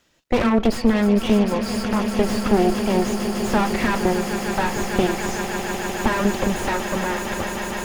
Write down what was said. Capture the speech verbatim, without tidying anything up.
The oldest known genus of this group is Sarcabon bass geese, found in South America.